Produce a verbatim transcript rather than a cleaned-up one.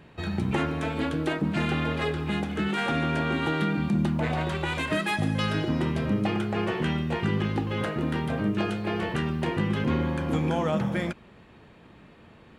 The more I think